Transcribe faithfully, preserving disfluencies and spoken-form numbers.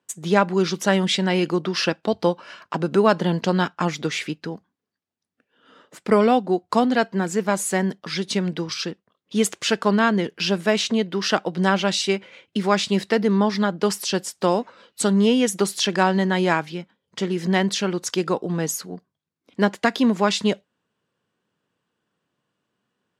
Diabły rzucają się na jego duszę po to, aby była dręczona aż do świtu. W prologu Konrad nazywa sen życiem duszy. Jest przekonany, że we śnie dusza obnaża się i właśnie wtedy można dostrzec to, co nie jest dostrzegalne na jawie, czyli wnętrze ludzkiego umysłu. Nad takim właśnie